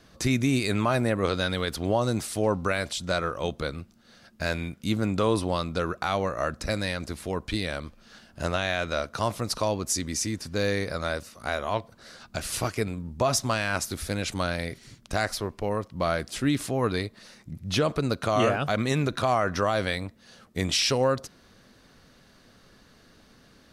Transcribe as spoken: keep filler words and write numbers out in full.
T D, in my neighborhood anyway, it's one in four branches that are open. And even those ones, their hour are ten a.m. to four p.m. And I had a conference call with C B C today, and I've I had all I fucking bust my ass to finish my tax report by three forty. Jump in the car. Yeah. I'm in the car driving in short.